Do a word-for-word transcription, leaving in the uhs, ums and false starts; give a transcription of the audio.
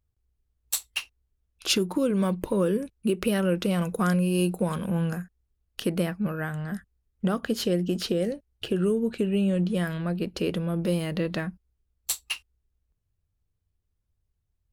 Cukul mapol gipito lutino kwangi ki kwon unga ki dek muranga dok kicel kicel kirubo ki ringo dyang ma kitedo maber adada.